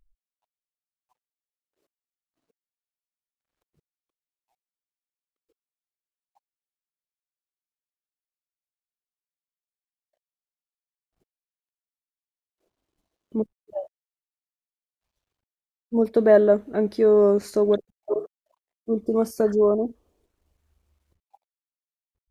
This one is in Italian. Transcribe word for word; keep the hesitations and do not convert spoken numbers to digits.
Mo- Molto bella, anch'io sto guardando l'ultima stagione.